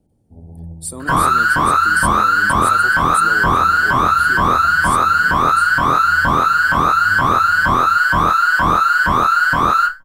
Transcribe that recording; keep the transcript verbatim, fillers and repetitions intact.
Sonar signals from these stones are several points lower than the order Q.